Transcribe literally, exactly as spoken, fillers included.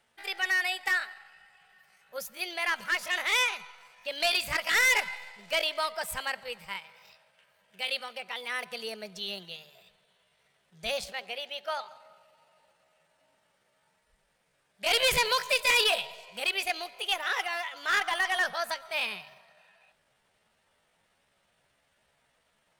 बना नहीं था। उस दिन मेरा भाषण है कि मेरी सरकार गरीबों को समर्पित है, गरीबों के कल्याण के लिए मैं जिएंगे। देश में गरीबी को, गरीबी से मुक्ति चाहिए। गरीबी से मुक्ति के मार्ग अलग अलग हो सकते हैं।